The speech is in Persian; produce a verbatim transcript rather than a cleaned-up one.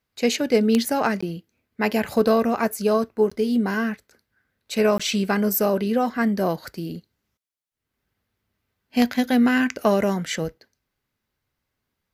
چه شده میرزا علی؟ مگر خدا را از یاد برده ای مرد؟ چرا شیون و زاری را انداختی؟ حقحق مرد آرام شد.